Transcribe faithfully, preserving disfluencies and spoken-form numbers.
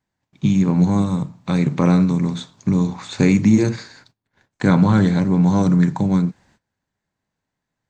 y vamos a, a ir parando los, los seis días que vamos a viajar, vamos a dormir como en